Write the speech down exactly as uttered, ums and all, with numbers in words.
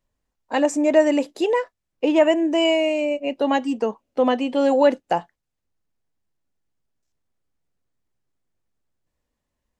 A la señora de la esquina, ella vende eh, tomatito, tomatito de huerta.